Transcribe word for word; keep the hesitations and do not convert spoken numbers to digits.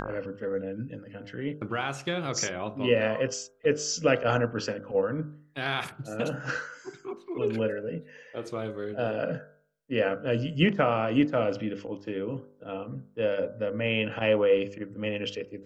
I've ever driven in in the country. Nebraska? Okay, I'll yeah, know. it's it's like one hundred percent corn. Ah, uh, literally. That's why I've heard. Uh, yeah, uh, Utah. Utah is beautiful too. Um, the the main highway through the main interstate through